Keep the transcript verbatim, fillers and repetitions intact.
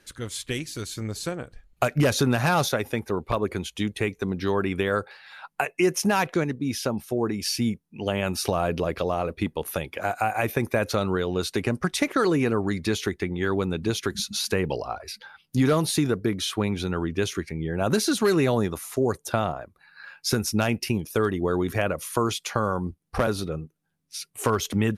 of stasis in the Senate. Uh, yes, in the House, I think the Republicans do take the majority there. Uh, it's not going to be some forty-seat landslide like a lot of people think. I, I think that's unrealistic, and particularly in a redistricting year when the districts stabilize. You don't see the big swings in a redistricting year. Now, this is really only the fourth time since nineteen thirty where we've had a first-term president, first midterm